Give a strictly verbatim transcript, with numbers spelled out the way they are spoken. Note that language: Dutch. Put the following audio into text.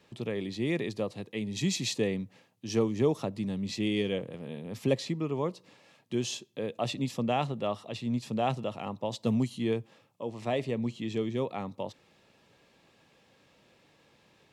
te realiseren is dat het energiesysteem sowieso gaat dynamiseren, uh, flexibeler wordt. Dus uh, als je niet vandaag de dag, als je niet vandaag de dag aanpast, dan moet je je over vijf jaar moet je je sowieso aanpassen.